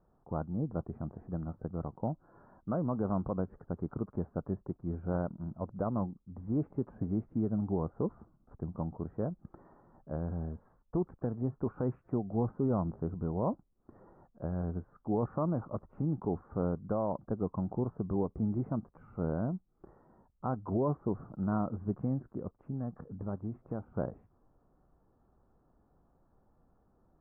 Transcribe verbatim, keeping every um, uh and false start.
dokładniej dwa tysiące siedemnastego roku. No i mogę Wam podać takie krótkie statystyki, że oddano dwieście trzydzieści jeden głosów w tym konkursie. sto czterdzieści sześć głosujących było. Zgłoszonych odcinków do tego konkursu było pięćdziesiąt trzy, a głosów na zwycięski odcinek dwadzieścia sześć.